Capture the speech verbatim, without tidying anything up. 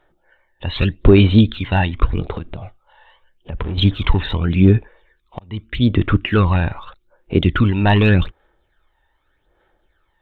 la seule poésie qui vaille pour notre temps, la poésie qui trouve son lieu en dépit de toute l'horreur et de tout le malheur